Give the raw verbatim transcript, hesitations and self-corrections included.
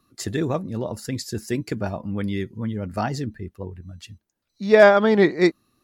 to do, haven't you? A lot of things to think about, and when you when you're advising people, I would imagine. Yeah, I mean, it, it